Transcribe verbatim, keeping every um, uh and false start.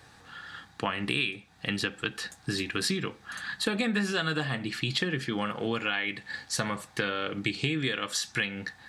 point A ends up with zero, zero. So again, this is another handy feature if you want to override some of the behavior of Spring